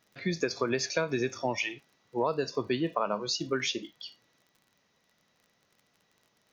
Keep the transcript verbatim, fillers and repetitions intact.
accuse d'être l'esclave des étrangers, voire d'être payé par la Russie bolchévique.